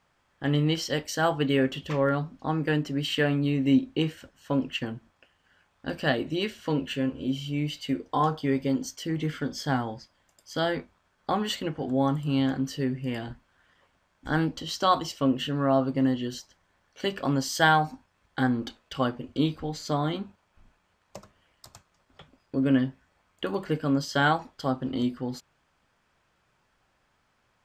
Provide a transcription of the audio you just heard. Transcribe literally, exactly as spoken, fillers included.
and in this Excel video tutorial I'm going to be showing you the if function. Okay, the if function is used to argue against two different cells. So I'm just going to put one here and two here. And to start this function we're either going to just click on the cell and type an equal sign. We're going to double click on the cell, type an equals.